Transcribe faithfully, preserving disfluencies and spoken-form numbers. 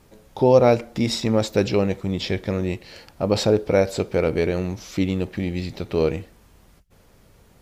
ancora altissima stagione, quindi cercano di abbassare il prezzo per avere un filino più di visitatori.